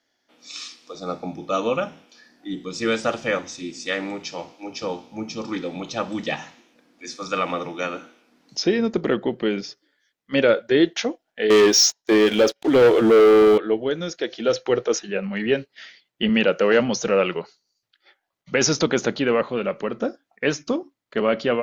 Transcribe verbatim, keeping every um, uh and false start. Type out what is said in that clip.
pues en la computadora. Y pues sí va a estar feo, sí, sí hay mucho, mucho, mucho ruido, mucha bulla después de la madrugada. Sí, no te preocupes. Mira, de hecho, este, las, lo, lo, lo bueno es que aquí las puertas sellan muy bien. Y mira, te voy a mostrar algo. ¿Ves esto que está aquí debajo de la puerta? Esto que va aquí abajo